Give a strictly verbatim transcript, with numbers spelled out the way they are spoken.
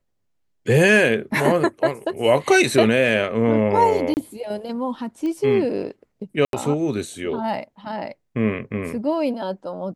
ねえ、まあ、あ、若いですよね。う若いでん。すよね。もううん。はちじゅうですいや、か？そうですよ。はい、はい。うん、うん。すごいなと思っ